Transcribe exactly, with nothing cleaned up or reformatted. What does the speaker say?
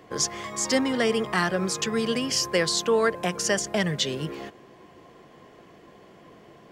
stimulating atoms to release their stored excess energy